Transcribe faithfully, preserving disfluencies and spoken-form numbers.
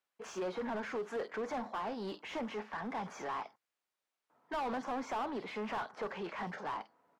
企业宣传的数字逐渐怀疑甚至反感起来。那我们从小米的身上就可以看出来，